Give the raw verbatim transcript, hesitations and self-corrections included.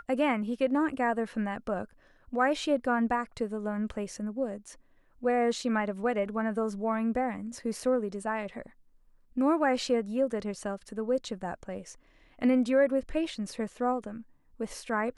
Again, he could not gather from that book why she had gone back to the lone place in the woods, whereas she might have wedded one of those warring barons who sorely desired her, nor why she had yielded herself to the witch of that place, and endured with patience her thraldom, with stripe,